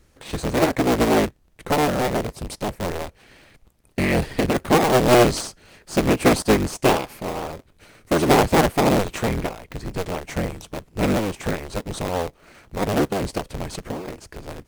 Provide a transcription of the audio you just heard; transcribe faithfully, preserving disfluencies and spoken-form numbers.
She says, yeah, come over to my car, I got some stuff for you. And in her car was some interesting stuff. Uh, first of all, I thought her father was a train guy, because he did a lot of trains, but none of those trains. That was all Model Airplane stuff, to my surprise, because I